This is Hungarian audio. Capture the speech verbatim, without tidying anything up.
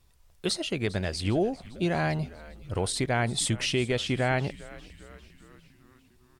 Összességében ez jó irány, rossz irány, szükséges irány.